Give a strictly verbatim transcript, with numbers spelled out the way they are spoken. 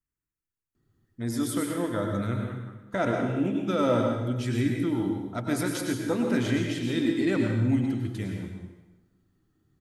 Mas eu sou advogado, né? Cara, o mundo da- do direito, apesar de ter tanta gente nele, ele é muito pequeno.